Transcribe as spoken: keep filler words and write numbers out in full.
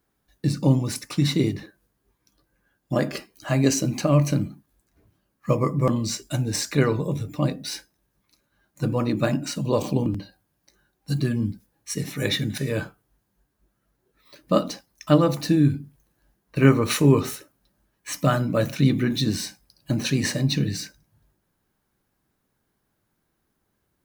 is almost cliched, like haggis and tartan, Robert Burns and the skirl of the pipes, the bonny banks of Loch Lomond, the Doon sae fresh and fair. But I love too the River Forth, spanned by three bridges and three centuries.